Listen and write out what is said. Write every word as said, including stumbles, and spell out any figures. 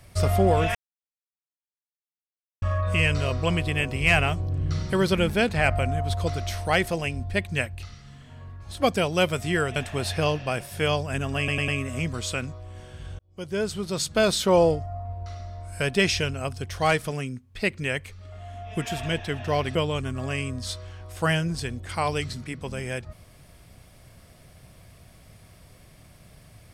The fourth in uh, Bloomington, Indiana, there was an event happened. It was called the Trifling Picnic. It's about the eleventh year that was held by Phil and Elaine Amerson. But this was a special edition of the Trifling Picnic, which was meant to draw together Phil and Elaine's friends and colleagues and people they had